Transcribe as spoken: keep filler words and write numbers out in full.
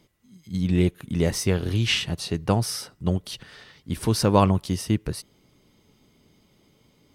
il est, il est assez riche, assez dense, donc il faut savoir l'encaisser parce